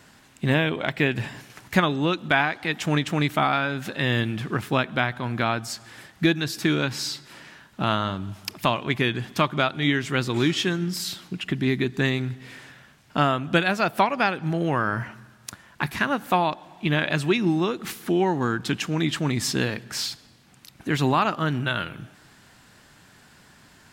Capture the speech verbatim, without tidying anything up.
You know, I could kind of look back at twenty twenty-five and reflect back on God's goodness to us. Um, I thought we could talk about New Year's resolutions, which could be a good thing. Um, but as I thought about it more, I kind of thought, you know, as we look forward to twenty twenty-six, there's a lot of unknown.